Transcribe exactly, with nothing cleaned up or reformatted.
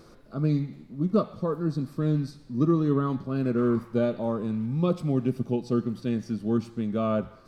I mean, we've got partners and friends literally around planet Earth that are in much more difficult circumstances worshiping God